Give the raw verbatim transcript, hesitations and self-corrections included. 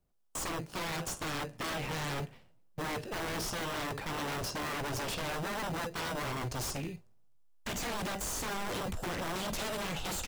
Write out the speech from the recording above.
some thoughts that they had with Arizona coming into the organization. I really what they wanted to see. I tell you, that's so important. Maintaining our history.